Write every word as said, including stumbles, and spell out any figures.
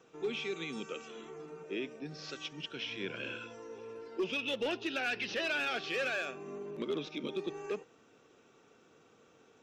कोई शेर नहीं होता था। एक दिन सचमुच का शेर आया। उसने तो बहुत चिल्लाया कि शेर आया शेर आया, मगर उसकी मदद को तब